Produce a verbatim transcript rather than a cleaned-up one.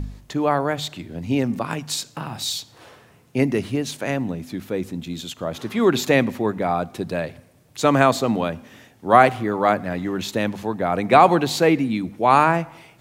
to our rescue, and He invites us into His family through faith in Jesus Christ. If you were to stand before God today, somehow, some way, right here, right now, you were to stand before God, and God were to say to you, why